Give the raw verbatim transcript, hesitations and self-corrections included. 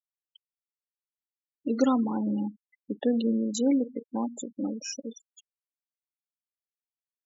Игромания. Итоги недели пятнадцать ноль шесть.